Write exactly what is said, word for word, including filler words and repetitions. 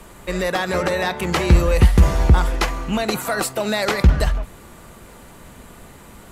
And that I know that I can be with. Uh, money first on that Richter.